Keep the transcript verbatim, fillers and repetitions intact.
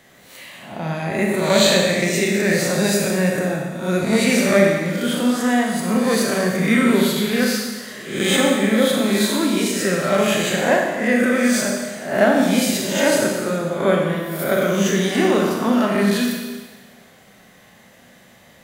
Это большая такая территория. С одной стороны, это музей заповедник, то, что мы знаем. С другой стороны, это Бирюлевский лес. Причем в Бирюлевском лесу есть хорошая черта этого леса. Там есть участок, буквально, в котором ничего не делают, но он там принадлежит